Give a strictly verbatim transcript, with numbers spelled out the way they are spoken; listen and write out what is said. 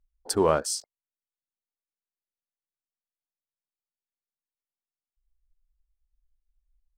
to us.